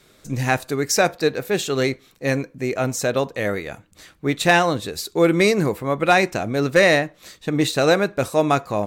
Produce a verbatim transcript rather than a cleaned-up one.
have to accept it officially in the unsettled area. We challenge this. Urminhu from a Braita, milveh shemishtaremet bechol makom.